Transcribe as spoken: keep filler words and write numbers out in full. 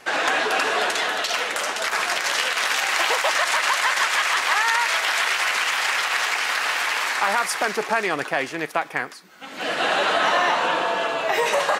I have spent a penny on occasion, if that counts.